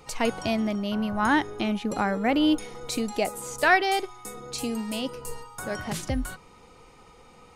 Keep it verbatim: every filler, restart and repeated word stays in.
type in the name you want, and you are ready to get started to make your custom